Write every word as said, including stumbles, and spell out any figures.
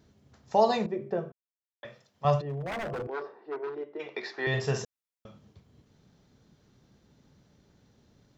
Falling victim must be one of the most humiliating experiences.